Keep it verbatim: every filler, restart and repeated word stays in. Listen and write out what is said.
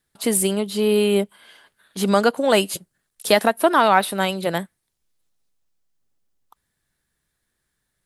Tezinho de, de manga com leite. Que é tradicional, eu acho, na Índia, né?